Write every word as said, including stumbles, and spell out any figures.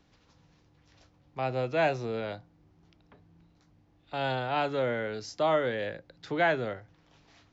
But that's another story together.